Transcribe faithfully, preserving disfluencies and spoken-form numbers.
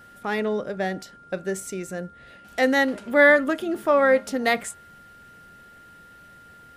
final event of this season. And then we're looking forward to next